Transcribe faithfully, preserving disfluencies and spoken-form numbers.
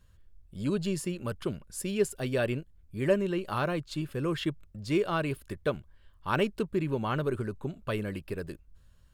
UGC மற்றும் CSIR இன் இளநிலை ஆராய்ச்சி ஃபெலோஷிப் ஜேஆர்எஃப் திட்டம் அனைத்துப் பிரிவு மாணவர்களுக்கும் பயனளிக்கிறது.